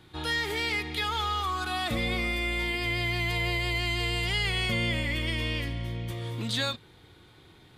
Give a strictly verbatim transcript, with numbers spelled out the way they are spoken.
क्यों रही जब